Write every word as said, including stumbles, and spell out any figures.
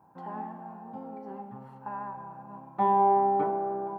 Time's on fire.